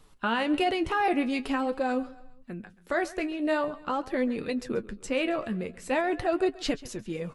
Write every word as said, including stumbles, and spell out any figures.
I'm getting tired of you, Calico. And the first thing you know, I'll turn you into a potato and make Saratoga chips of you.